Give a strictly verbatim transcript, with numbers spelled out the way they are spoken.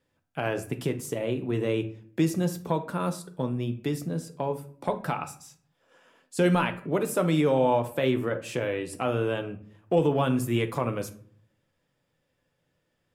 as the kids say, with a business podcast on the business of podcasts. So, Mike, what are some of your favorite shows other than all the ones The Economist